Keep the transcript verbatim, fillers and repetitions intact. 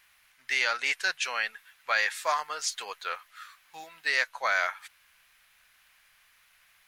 They are later joined by a farmer's daughter, whom they acquire.